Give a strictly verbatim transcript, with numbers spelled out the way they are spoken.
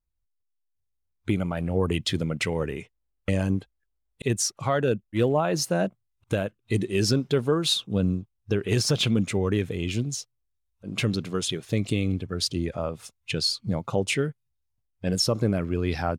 being a minority to the majority. And it's hard to realize that, that it isn't diverse when there is such a majority of Asians in terms of diversity of thinking, diversity of just, you know, culture. And it's something that really had